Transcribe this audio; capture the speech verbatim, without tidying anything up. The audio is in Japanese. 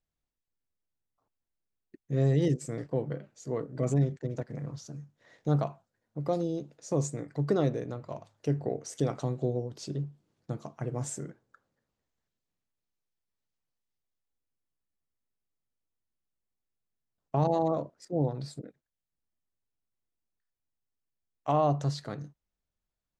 えー、いいですね、神戸。すごい、がぜん行ってみたくなりましたね。なんか、他に、そうですね、国内でなんか結構好きな観光地、なんかあります？ああー、そうなんですね。ああ、確かに。